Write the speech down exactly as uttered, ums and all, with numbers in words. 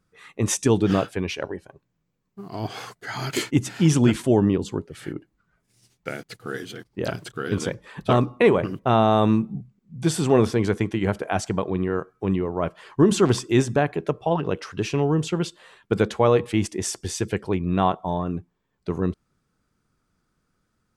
and still did not finish everything. Oh, God. It's easily four meals worth of food. That's crazy. Yeah. That's crazy. Insane. Um, anyway, mm-hmm. um, this is one of the things I think that you have to ask about when you're when you arrive. Room service is back at the Poly, like traditional room service, but the Twilight Feast is specifically not on the room.